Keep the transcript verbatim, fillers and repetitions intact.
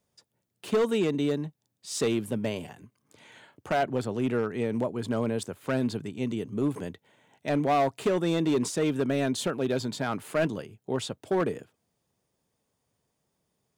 Kill the Indian, save the man. Pratt was a leader in what was known as the Friends of the Indian movement, and while kill the Indian, save the man certainly doesn't sound friendly or supportive